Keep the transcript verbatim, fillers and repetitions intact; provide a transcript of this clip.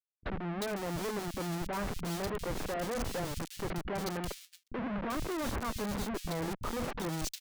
Now William from back to medical service and certificate government is exactly what happened to the early Christians.